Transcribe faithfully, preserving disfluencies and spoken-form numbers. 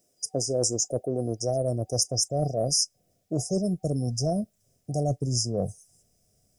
Els pagesos que colonitzaven aquestes terres ho feren per mitjà de la prisió.